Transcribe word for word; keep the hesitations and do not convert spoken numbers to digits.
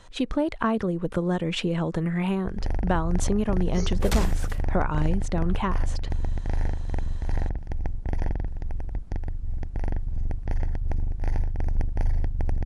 She played idly with the letter she held in her hand, balancing it on the edge of the desk, her eyes downcast.